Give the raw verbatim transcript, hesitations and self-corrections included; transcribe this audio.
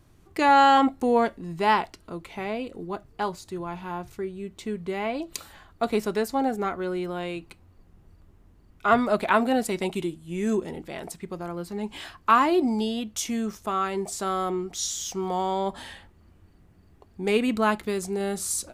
welcome for that. Okay, what else do I have for you today? Okay, so this one is not really like, I'm okay. I'm going to say thank you to you in advance, to people that are listening. I need to find some small, maybe black business,